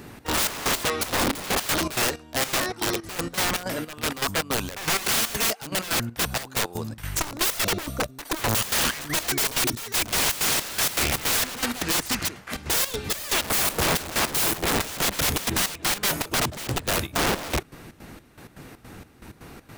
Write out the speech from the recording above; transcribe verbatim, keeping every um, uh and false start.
എന്നുള്ള നോട്ടൊന്നുമില്ല. അങ്ങനെ നോക്കാ പോകുന്നത്.